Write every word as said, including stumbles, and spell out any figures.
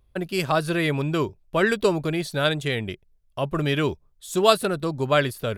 నికి హాజరయ్యే ముందు పళ్ళు తోముకుని స్నానం చేయండి, అప్పుడు మీరు సువాసనతో గుబాళిస్తారు.